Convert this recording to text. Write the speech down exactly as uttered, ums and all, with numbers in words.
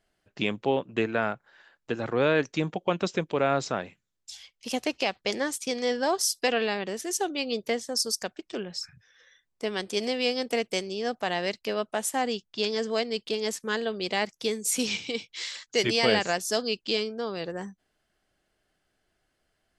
Tiempo de la, de la Rueda del Tiempo, ¿cuántas temporadas hay? Fíjate que apenas tiene dos, pero la verdad es que son bien intensos sus capítulos. Te mantiene bien entretenido para ver qué va a pasar y quién es bueno y quién es malo, mirar quién sí Sí, tenía la pues. razón y quién no, ¿verdad?